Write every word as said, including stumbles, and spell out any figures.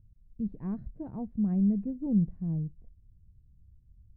Ich achte auf meine Gesundheit.